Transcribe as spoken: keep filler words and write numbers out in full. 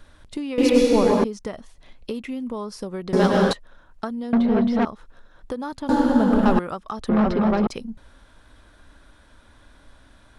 Two years before his death, Adrian Bolsover developed, unknown to himself, the not uncommon power of automatic writing.